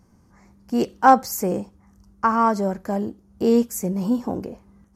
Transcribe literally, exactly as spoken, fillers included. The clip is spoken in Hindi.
कि अब से आज और कल एक से नहीं होंगे।